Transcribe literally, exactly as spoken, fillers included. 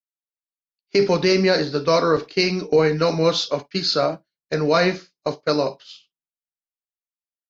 Hippodamia is the daughter of King Oenomos of Pisa and wife of Pelops.